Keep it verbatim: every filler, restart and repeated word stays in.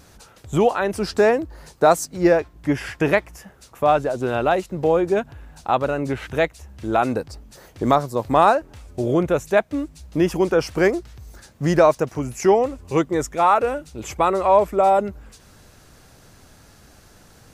so einzustellen, dass ihr gestreckt, quasi also in einer leichten Beuge, aber dann gestreckt landet. Wir machen es nochmal. Runtersteppen, nicht runterspringen. Wieder auf der Position, Rücken ist gerade, Spannung aufladen.